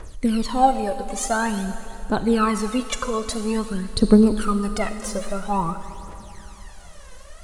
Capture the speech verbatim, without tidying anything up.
They would hurry up with the sign, but the eyes of each called to the other to bring it from the depths of her heart.